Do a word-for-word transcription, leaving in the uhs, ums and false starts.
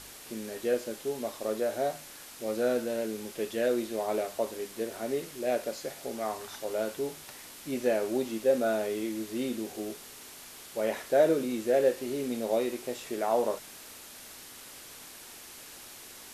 النجاسة مخرجها وزاد المتجاوز على قدر الدرهم لا تصح معه الصلاة إذا وجد ما يزيله ويحتال لإزالته من غير كشف العورة.